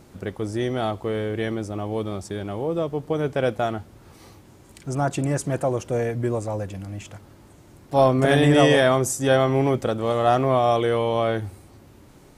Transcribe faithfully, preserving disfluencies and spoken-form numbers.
Preko zime, ako je vrijeme za na vodu, nas ide na vodu, a popodne teretana. Znači nije smetalo što je bilo zaleđeno, ništa? Pa meni nije, ja imam unutra dvoranu, ali ovaj,